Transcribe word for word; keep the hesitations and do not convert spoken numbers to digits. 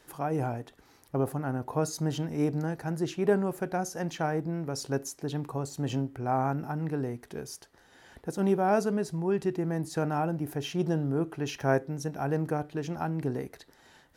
Freiheit. Aber von einer kosmischen Ebene kann sich jeder nur für das entscheiden, was letztlich im kosmischen Plan angelegt ist. Das Universum ist multidimensional und die verschiedenen Möglichkeiten sind alle im Göttlichen angelegt.